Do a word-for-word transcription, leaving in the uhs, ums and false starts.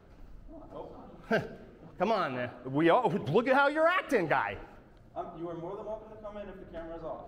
Oh. Come on, man. We all, look at how you're acting, guy. Um, you are more than welcome to come in if the camera's off.